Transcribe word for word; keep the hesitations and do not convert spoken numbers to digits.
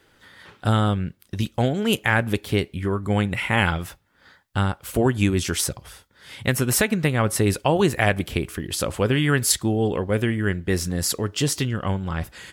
um, the only advocate you're going to have uh, for you is yourself. And so the second thing I would say is always advocate for yourself, whether you're in school or whether you're in business or just in your own life.